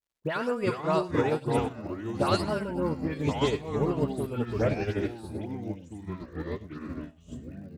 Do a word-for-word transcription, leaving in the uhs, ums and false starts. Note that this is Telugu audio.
జ్ఞానం యొక్క ప్రయోజనం సాధారణంగా ఉపయోగించే మూల వస్తువులను కూడా నెరవేరుస్తుంది.